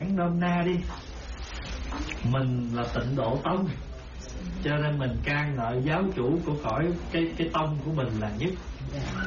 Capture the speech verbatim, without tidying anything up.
nôm na đi, mình là Tịnh Độ Tông, cho nên mình ca ngợi giáo chủ của cõi cái cái tông của mình là nhất.